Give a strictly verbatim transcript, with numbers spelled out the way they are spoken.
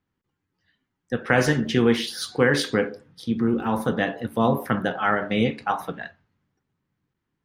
The present Jewish square script Hebrew alphabet evolved from the Aramaic alphabet.